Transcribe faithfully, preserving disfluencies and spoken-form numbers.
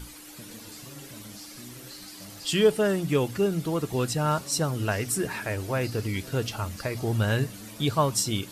十月份有更多的国家向来自海外的旅客敞开国门，一号起